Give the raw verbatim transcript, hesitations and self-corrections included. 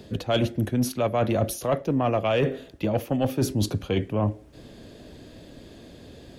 beteiligten Künstler war die abstrakte Malerei, die auch vom Orphismus geprägt war.